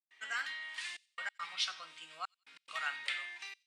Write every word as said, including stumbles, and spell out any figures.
Ahora vamos a continuar decorándolo.